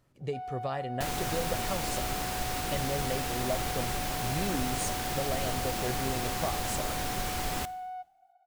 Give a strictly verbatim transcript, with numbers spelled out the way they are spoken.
They provide enough to build a house on, and then they let them use the land that they're doing the crops on.